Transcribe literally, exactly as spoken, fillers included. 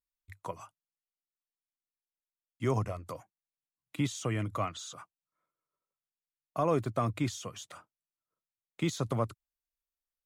Mikkola. Johdanto. Kissojen kanssa. Aloitetaan kissoista. Kissat ovat